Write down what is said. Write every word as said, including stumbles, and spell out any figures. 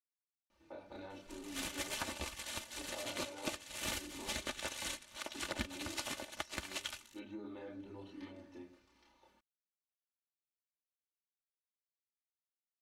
Apanhagem do Rio c'est le lieu même de notre humanité.